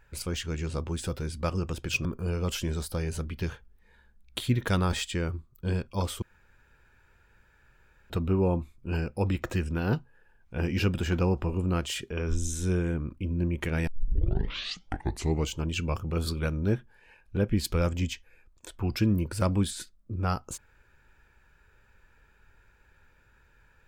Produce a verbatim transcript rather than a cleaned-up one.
Jeśli chodzi o zabójstwa, to jest bardzo bezpieczne. Rocznie zostaje zabitych kilkanaście osób. To było obiektywne i żeby to się dało porównać z innymi krajami, pracować na liczbach bezwzględnych, lepiej sprawdzić współczynnik zabójstw na